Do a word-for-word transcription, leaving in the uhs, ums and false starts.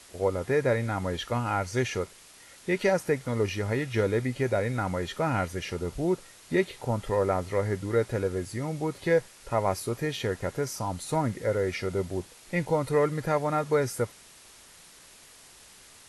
فوق‌العاده در این نمایشگاه عرضه شد. یکی از تکنولوژی‌های جالبی که در این نمایشگاه عرضه شده بود، یک کنترل از راه دور تلویزیون بود که توسط شرکت سامسونگ ارائه شده بود. این کنترل می‌تواند با استفاده